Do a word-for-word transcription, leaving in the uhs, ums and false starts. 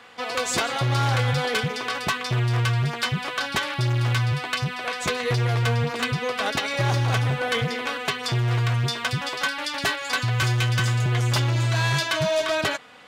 तो शर्माई रही को ढकिया रही